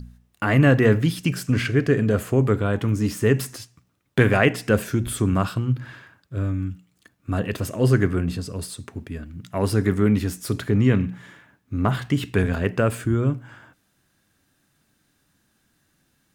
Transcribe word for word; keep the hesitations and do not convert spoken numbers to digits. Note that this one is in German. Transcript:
einer der wichtigsten Schritte in der Vorbereitung, sich selbst bereit dafür zu machen, ähm, mal etwas Außergewöhnliches auszuprobieren, Außergewöhnliches zu trainieren. Mach dich bereit dafür,